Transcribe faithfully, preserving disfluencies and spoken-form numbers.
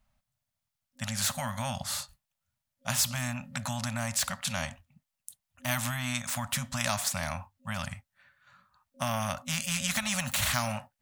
They need to score goals. That's been the Golden Knights' kryptonite. Every, for two playoffs now, really. Uh, you, you can even count